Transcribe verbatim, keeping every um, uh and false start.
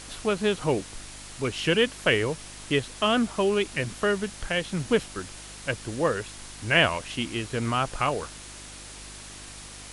This was his hope, but should it fail, his unholy and fervid passion whispered, at the worst, now she is in my power.